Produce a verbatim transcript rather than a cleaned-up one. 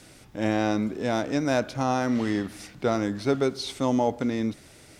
And uh, in that time, we've done exhibits, film openings,